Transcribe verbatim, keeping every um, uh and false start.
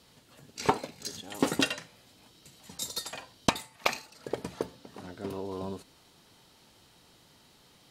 I got a little on the